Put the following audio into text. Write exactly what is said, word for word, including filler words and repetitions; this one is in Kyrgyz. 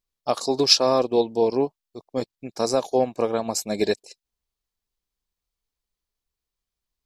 Акылдуу шаар долбоору өкмөттүн Таза коом программасына кирет.